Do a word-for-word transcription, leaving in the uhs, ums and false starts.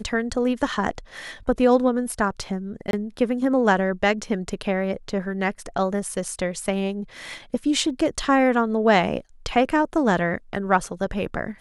turned to leave the hut, but the old woman stopped him, and giving him a letter, begged him to carry it to her next eldest sister, saying, "If you should get tired on the way, take out the letter and rustle the paper.